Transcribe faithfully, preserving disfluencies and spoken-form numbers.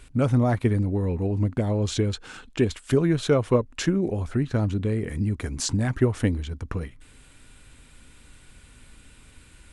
Nothing like it in the world. Old McDowell says, just fill yourself up two or three times a day and you can snap your fingers at the plate.